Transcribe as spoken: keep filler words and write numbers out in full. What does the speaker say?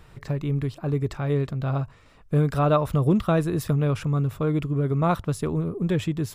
halt eben durch alle geteilt. Und da, wenn man gerade auf einer Rundreise ist, wir haben da ja auch schon mal eine Folge drüber gemacht, was der Unterschied ist